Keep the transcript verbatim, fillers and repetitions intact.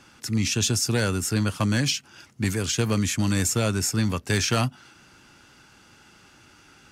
מ-שש עשרה עד עשרים וחמש, בבאר שבע מ-שמונה עשרה עד עשרים ותשע.